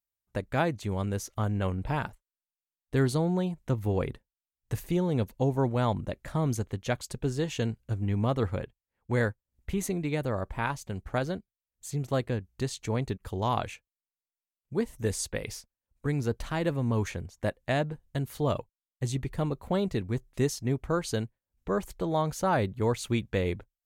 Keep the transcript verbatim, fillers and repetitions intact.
that guides you on this unknown path. There is only the void, the feeling of overwhelm that comes at the juxtaposition of new motherhood, where piecing together our past and present seems like a disjointed collage. With this space brings a tide of emotions that ebb and flow as you become acquainted with this new person birthed alongside your sweet babe.